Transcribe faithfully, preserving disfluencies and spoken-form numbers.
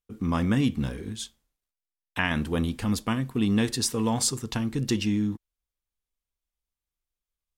My maid knows. And when he comes back, will he notice the loss of the tankard? Did you